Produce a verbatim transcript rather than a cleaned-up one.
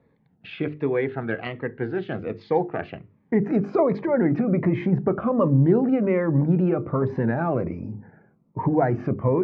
shift away from their anchored positions. It's soul-crushing. It's, it's so extraordinary, too, because she's become a millionaire media personality who I suppose